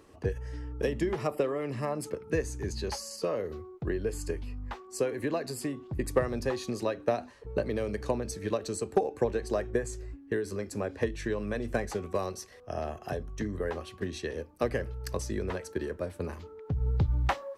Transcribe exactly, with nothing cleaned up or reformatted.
They do have their own hands, but this is just so realistic. So if you'd like to see experimentations like that, let me know in the comments. If you'd like to support projects like this, here is a link to my Patreon. Many thanks in advance. Uh, I do very much appreciate it. Okay, I'll see you in the next video. Bye for now.